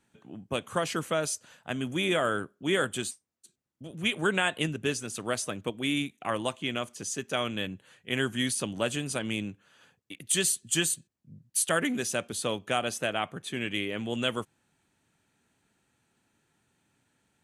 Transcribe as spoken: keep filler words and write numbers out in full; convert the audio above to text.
but Crusher Fest, I mean, we are we are just we we're not in the business of wrestling, but we are lucky enough to sit down and interview some legends. I mean, just just starting this episode got us that opportunity, and we'll never